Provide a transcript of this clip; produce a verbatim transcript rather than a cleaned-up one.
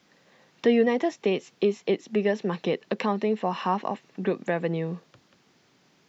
the United States is its biggest market accounting for half of group revenue